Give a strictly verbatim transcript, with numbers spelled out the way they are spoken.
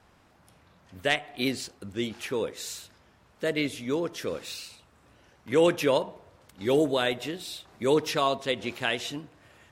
That is the choice. That is your choice. Your job, your wages, your child's education,